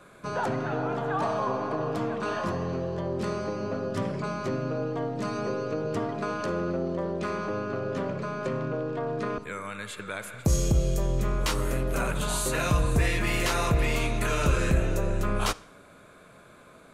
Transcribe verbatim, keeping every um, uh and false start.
Shit back from worry about yourself, baby, I'll be good.